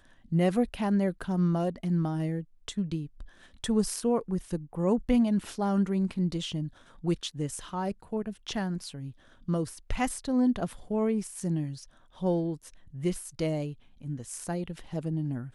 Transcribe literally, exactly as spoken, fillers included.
Never can there come mud and mire too deep to assort with the groping and floundering condition which this high court of chancery, most pestilent of hoary sinners, holds this day in the sight of heaven and earth.